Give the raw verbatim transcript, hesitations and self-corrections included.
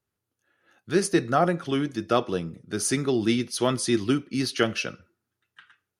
This did not include the doubling the single lead Swansea Loop East junction.